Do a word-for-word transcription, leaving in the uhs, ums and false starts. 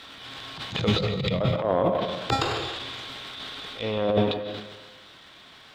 toasting dot com, and